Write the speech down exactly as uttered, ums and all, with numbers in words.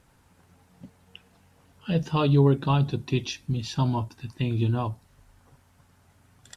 I thought you were going to teach me some of the things you know.